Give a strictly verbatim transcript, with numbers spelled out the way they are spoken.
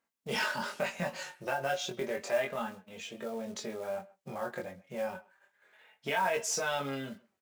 Yeah, that that should be their tagline. You should go into uh, marketing. Yeah, yeah. It's um,